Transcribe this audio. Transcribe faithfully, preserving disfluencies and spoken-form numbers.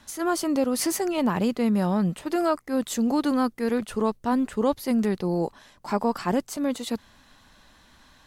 말씀하신 대로 스승의 날이 되면 초등학교, 중고등학교를 졸업한 졸업생들도 과거 가르침을 주셨